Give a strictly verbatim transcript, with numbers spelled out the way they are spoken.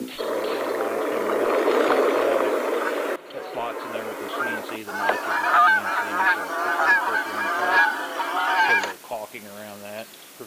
Put slots in there with the C N C, the notches with the C N C, so put the pressure on top, put a little caulking around that.